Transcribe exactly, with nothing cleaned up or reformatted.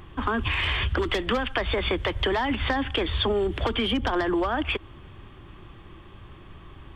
Hein. Quand elles doivent passer à cet acte-là, elles savent qu'elles sont protégées par la loi,